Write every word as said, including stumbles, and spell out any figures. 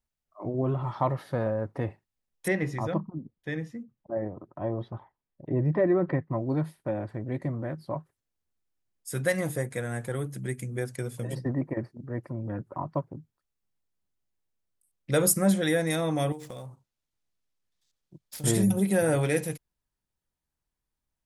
أولها حرف آه، ت. تينيسي صح؟ أعتقد. تينيسي. أيوه أيوه صح. هي دي تقريبا كانت موجودة في في بريكنج باد صح؟ صدقني ما فاكر، انا كروت بريكنج باد كده فمش. بس دي كانت في بريكنج باد أعتقد. لا بس ناشفيل يعني اه معروفة اه. بس مشكلة إيه. امريكا ولايتها